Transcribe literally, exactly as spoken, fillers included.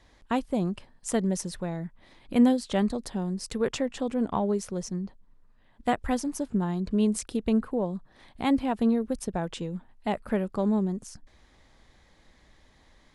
"I think," said Missus Ware, in those gentle tones to which her children always listened, "that presence of mind means keeping cool and having your wits about you at critical moments."